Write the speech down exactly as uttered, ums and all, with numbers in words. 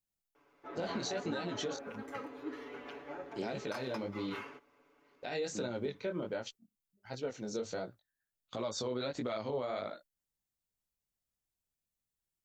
لا انا شايف ان الاهلي مش هيخسر. انت عارف الاهلي لما بي الاهلي لسه لما بيركب ما بيعرفش، محدش بيعرف ينزله فعلا. خلاص هو دلوقتي بقى هو